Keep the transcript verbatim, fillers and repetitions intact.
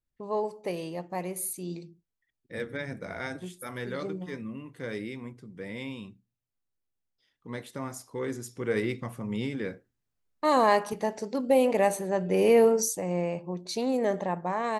Voltei, apareci. É verdade, está Apareci melhor de do que novo. nunca aí, muito bem. Como é que estão as coisas por aí com a família? Ah, aqui tá tudo bem, graças a Deus. É, rotina, trabalho.